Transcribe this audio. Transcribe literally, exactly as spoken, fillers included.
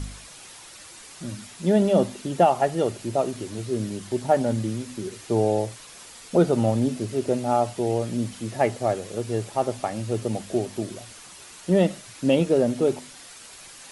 嗯，因为你有提到，还是有提到一点，就是你不太能理解说为什么你只是跟他说你骑太快了，而且他的反应会这么过度了。因为每一个人对